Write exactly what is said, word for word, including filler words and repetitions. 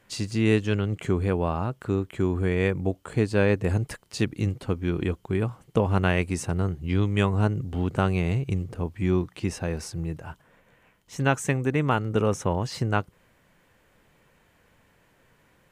지지해주는 교회와 그 교회의 목회자에 대한 특집 인터뷰였고요. 또 하나의 기사는 유명한 무당의 인터뷰 기사였습니다. 신학생들이 만들어서 신학